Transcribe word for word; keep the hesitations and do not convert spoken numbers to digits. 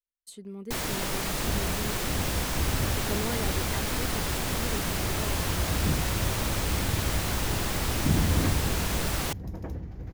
me suis demandé si elle avait et comment elle avait appris par